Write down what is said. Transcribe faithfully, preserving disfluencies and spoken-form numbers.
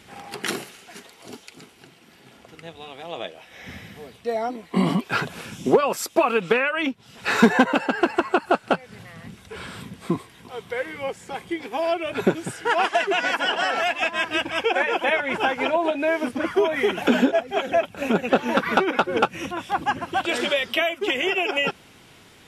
Doesn't have a lot of elevator. Oh, it's down. Well spotted, Barry. Barry was sucking hard on his spot. Barry's taking all the nervousness for you. You just about caved your head in there.